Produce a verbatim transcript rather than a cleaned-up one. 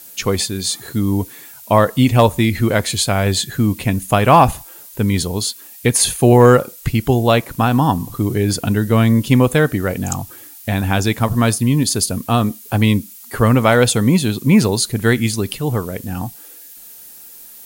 choices who are eat healthy, who exercise, who can fight off the measles. It's for people like my mom, who is undergoing chemotherapy right now and has a compromised immune system. Um, I mean, coronavirus or measles, measles could very easily kill her right now.